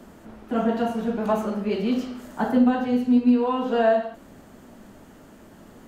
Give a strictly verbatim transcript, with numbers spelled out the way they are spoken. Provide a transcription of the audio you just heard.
trochę czasu, żeby Was odwiedzić, a tym bardziej jest mi miło, że